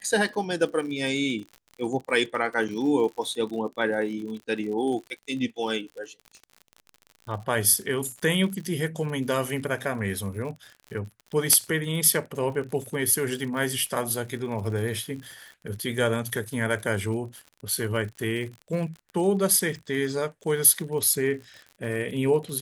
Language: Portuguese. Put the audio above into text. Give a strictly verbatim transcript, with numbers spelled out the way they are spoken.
que você recomenda para mim aí? Eu vou para ir para Aracaju, eu posso ir alguma para aí no interior? O que é que tem de bom aí pra gente? Rapaz, eu tenho que te recomendar vir para cá mesmo, viu? Eu, por experiência própria, por conhecer os demais estados aqui do Nordeste, eu te garanto que aqui em Aracaju você vai ter, com toda certeza, coisas que você, eh, em outros